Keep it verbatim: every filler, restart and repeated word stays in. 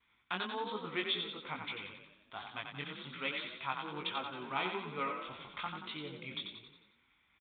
Animals are the riches of the country, that magnificent race of cattle which has no rival in Europe for fecundity and beauty.